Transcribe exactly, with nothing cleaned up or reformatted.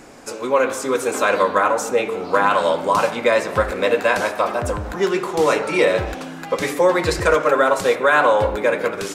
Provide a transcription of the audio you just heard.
We wanted to see what's inside of a rattlesnake rattle. A lot of you guys have recommended that, and I thought that's a really cool idea. But before we just cut open a rattlesnake rattle, we gotta come to this